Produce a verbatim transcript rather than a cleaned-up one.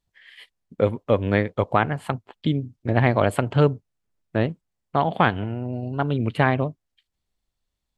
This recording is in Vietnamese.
ở ở người ở quán là xăng kim, người ta hay gọi là xăng thơm đấy, nó cũng khoảng năm nghìn một chai thôi.